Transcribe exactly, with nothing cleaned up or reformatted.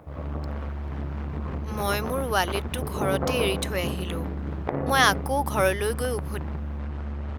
মই মোৰ ৱালেটটো ঘৰতে এৰি থৈ আহিলোঁ। মই আকৌ ঘৰলৈ গৈ উভতি